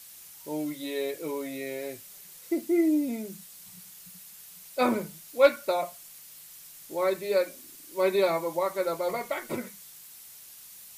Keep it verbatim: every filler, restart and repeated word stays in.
Oh yeah, oh yeah. Oh, what the? Why did I, why did I have a walk out of my back?